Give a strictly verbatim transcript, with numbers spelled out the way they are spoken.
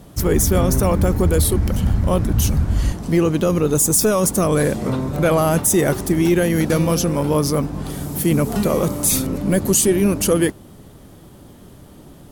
I sve ostalo, tako da je super, odlično. Bilo bi dobro da se sve ostale relacije aktiviraju i da možemo vozom fino putovati. Neku širinu čovjek